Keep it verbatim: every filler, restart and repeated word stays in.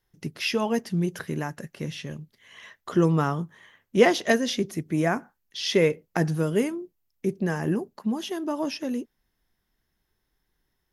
תקשורת מתחילת הקשר. כלומר, יש איזושהי ציפייה שהדברים יתנהלו כמו שהם בראש שלי.